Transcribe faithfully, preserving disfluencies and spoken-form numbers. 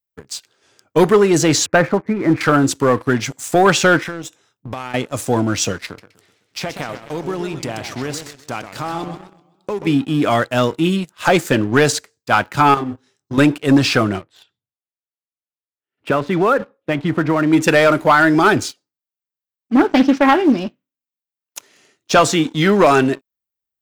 Oberle is a specialty insurance brokerage for searchers by a former searcher. Check out oberle dash risk dot com, O B E R L E hyphen risk dot com, link in the show notes. Chelsea Wood, thank you for joining me today on Acquiring Minds. No, thank you for having me. Chelsea, you run